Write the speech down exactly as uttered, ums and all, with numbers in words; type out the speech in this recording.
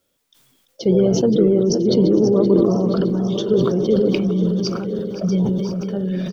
Icyo gihe yasabye ubuyobozi bw'icyo gihugu guhaguruka ngo bukarwanya icuruzwa ry'ibiyobyabwenge na ruswa hagendewe ku butabera